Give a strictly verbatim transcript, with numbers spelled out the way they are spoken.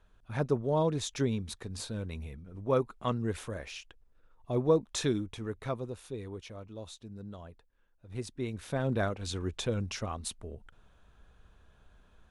I had the wildest dreams concerning him and woke unrefreshed. I woke too to recover the fear which I had lost in the night of his being found out as a returned transport.